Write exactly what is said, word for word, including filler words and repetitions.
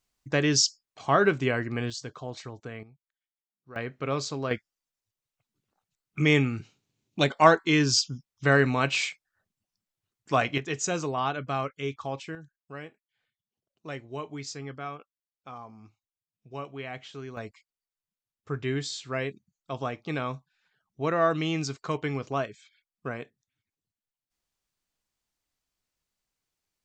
that is part of the argument, is the cultural thing, right? But also, like, I mean, like, art is very much like it, it says a lot about a culture, right? Like what we sing about, um, what we actually like produce, right? Of like, you know, what are our means of coping with life, right?